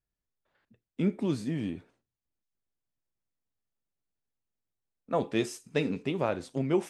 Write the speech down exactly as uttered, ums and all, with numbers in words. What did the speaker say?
Inclusive, não, tem, tem, tem vários. O meu